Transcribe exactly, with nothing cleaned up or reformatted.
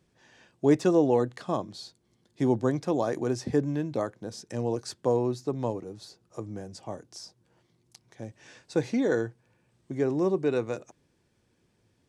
Wait till the Lord comes. He will bring to light what is hidden in darkness and will expose the motives of men's hearts. Okay, so here we get a little bit of a